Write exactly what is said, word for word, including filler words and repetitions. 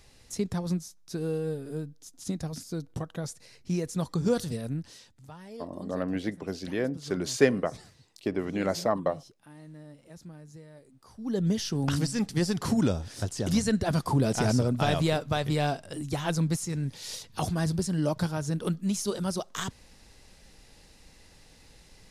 zehntausendste äh, Podcast hier jetzt noch gehört werden, weil dans la musique brésilienne, c'est le samba qui est devenu la samba. Eine erstmal sehr coole Mischung. Ach, wir sind wir sind cooler als die anderen. Wir sind einfach cooler als die anderen, weil ah, ja, okay. wir weil wir ja so ein bisschen auch mal so ein bisschen lockerer sind und nicht so immer so ab